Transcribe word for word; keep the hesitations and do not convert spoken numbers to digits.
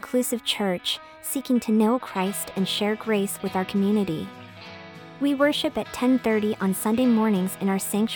inclusive church, seeking to know Christ and share grace with our community. We worship at ten thirty on Sunday mornings in our sanctuary.